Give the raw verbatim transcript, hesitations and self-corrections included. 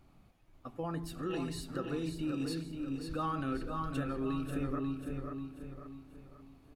Upon its release, the Way is garnered generally favorable.